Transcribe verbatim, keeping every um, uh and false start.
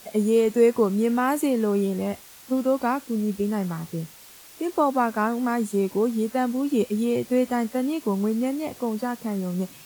အရေးအသွေးကိုမြင့်မားစေလိုရင်လည်းသူတို့ကကူညီပေးနိုင်ပါတယ်။တင်ပေါ်ပါကောင်းမှရေကိုရေတန်ဘူးရေအရေးအသွေးတိုင်းတစ်နှစ်ကိုငွေမြက်မြက်ကုန်ကြခံရုံနဲ့